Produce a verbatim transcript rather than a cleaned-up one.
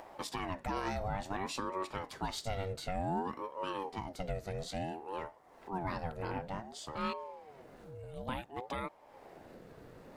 a stand-up guy where his register just got twisted into uh, to do things he uh, would rather not have done, so I like with that.